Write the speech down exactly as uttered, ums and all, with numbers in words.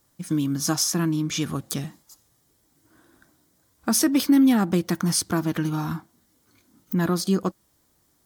v mým zasraným životě. Asi bych neměla být tak nespravedlivá. Na rozdíl od